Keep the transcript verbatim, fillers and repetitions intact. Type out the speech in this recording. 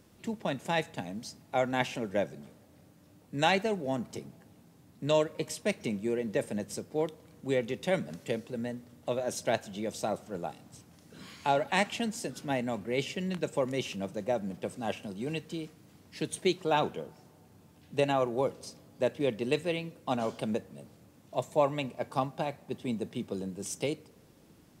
two point five times our national revenue. Neither wanting nor expecting your indefinite support, we are determined to implement a strategy of self-reliance. Our actions since my inauguration in the formation of the Government of National Unity should speak louder than our words that we are delivering on our commitment of forming a compact between the people in the state